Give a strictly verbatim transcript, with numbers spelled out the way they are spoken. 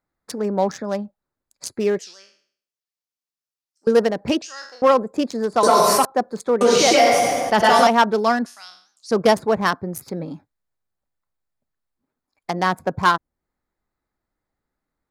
emotionally, spiritually. We live in a patriarchal world that teaches us all so fucked up, distorted shit. shit. That's, That's all I have to learn from. So guess what happens to me? And that's the path.